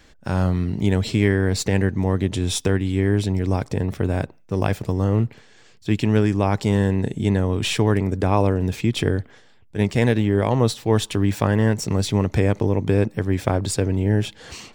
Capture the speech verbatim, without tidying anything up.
Um, you know, here a standard mortgage is thirty years and you're locked in for that, the life of the loan. So you can really lock in, you know, shorting the dollar in the future. But in Canada, you're almost forced to refinance unless you want to pay up a little bit every five to seven years.